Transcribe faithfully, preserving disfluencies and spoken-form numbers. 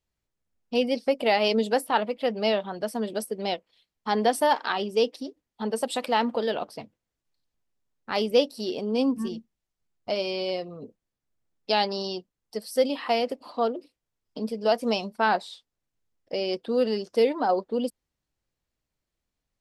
هي دي الفكرة، هي مش بس على فكرة دماغ، هندسة مش بس دماغ. هندسة عايزاكي، هندسة بشكل عام كل الأقسام عايزاكي ان انتي، آم، يعني تفصلي حياتك خالص. انتي دلوقتي ما ينفعش آه، طول الترم او طول